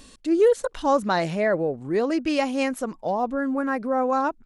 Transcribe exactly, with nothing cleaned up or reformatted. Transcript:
Do you suppose my hair will really be a handsome auburn when I grow up?